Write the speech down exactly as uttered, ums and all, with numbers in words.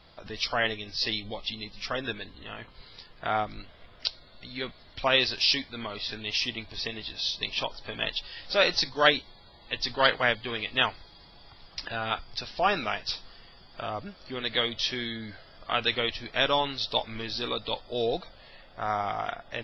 their training and see what you need to train them in. You know, um, your players that shoot the most and their shooting percentages, their shots per match. So it's a great, it's a great way of doing it. Now, uh, to find that, um, you want to go to either go to addons dot mozilla dot org uh, and